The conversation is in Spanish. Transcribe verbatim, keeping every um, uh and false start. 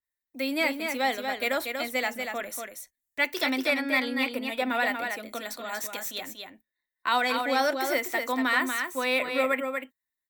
de línea defensiva de los vaqueros es de las mejores. Prácticamente era una línea que no llamaba la atención con las jugadas que hacían. Ahora, el jugador que se destacó más fue Robert